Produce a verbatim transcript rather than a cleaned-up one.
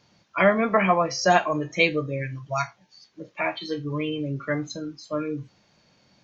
I remember how I sat on the table there in the blackness, with patches of green and crimson swimming.